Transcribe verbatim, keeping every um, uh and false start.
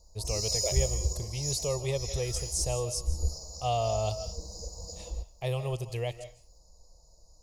store, but like we have a convenience store. We have a place that sells. Uh, I don't know what the direct